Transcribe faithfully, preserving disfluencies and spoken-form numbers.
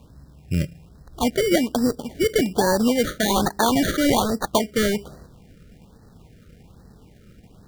Hmm. I think he, he did good. He did fine. Honestly, I expected